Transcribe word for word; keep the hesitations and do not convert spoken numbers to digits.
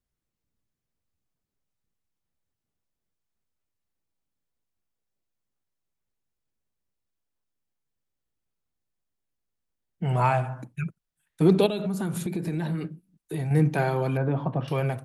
معاك. طب انت إيه رايك مثلا في فكره ان احنا، ان انت، ولا ده خطر شويه انك